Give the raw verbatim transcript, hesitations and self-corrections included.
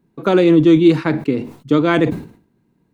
kala ina jogii hakke jogaade